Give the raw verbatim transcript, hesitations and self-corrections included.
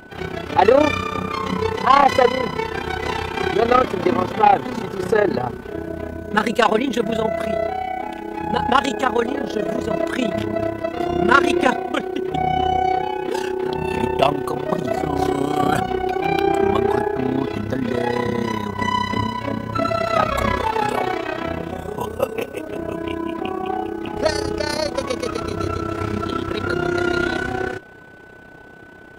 Allô? Ah, salut! Non, non, tu me déranges pas, je suis tout seul, là. Marie-Caroline, je vous en prie. Ma Marie-Caroline, je vous en prie. Marie-Caroline. Il est encore prison. Malgré tout, tout à l'heure. La compréhension.